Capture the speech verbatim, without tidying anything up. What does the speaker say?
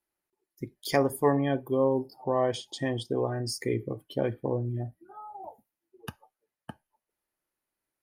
The California Gold Rush changed the landscape of California.